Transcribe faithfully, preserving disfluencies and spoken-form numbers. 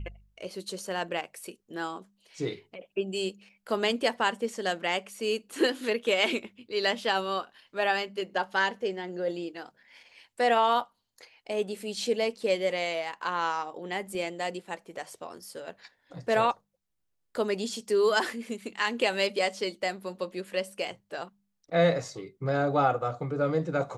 è successa la Brexit, no? Sì. E quindi commenti a parte sulla Brexit perché li lasciamo veramente da parte in angolino. Però è difficile chiedere a un'azienda di farti da sponsor. Eh, Però, certo. come dici tu, anche a me piace il tempo un po' più freschetto. Eh sì, ma guarda, completamente d'accordo.